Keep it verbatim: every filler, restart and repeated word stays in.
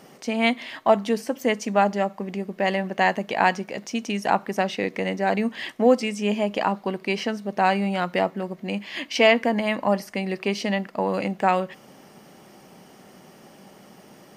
अच्छे हैं। और जो सबसे अच्छी बात जो आपको वीडियो को पहले मैं बताया था कि आज एक अच्छी चीज़ आपके साथ शेयर करने जा रही हूँ, वो चीज़ ये है कि आपको लोकेशंस बता रही हूँ। यहाँ पे आप लोग अपने शेयर का नेम और इसका लोकेशन एंड इनका